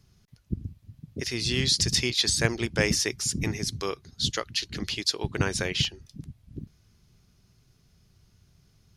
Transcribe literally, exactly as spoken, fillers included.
It is used to teach assembly basics in his book, Structured Computer Organization.